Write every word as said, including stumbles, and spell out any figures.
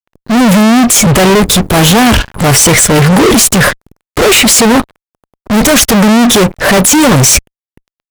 Но винить далекий пожар во всех своих горестях проще всего. Не то чтобы Нике хотелось,